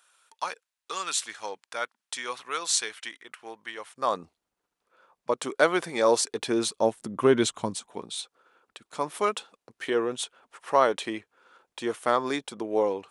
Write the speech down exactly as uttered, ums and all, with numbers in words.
I earnestly hope that to your real safety it will be of none, but to everything else it is of the greatest consequence, to comfort, appearance, propriety, to your family, to the world.